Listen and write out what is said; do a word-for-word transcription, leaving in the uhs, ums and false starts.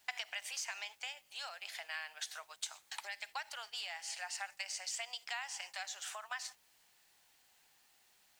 que precisamente dio origen a nuestro bocho. Durante cuatro días las artes escénicas en todas sus formas